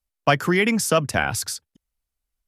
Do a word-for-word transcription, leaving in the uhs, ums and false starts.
By creating subtasks,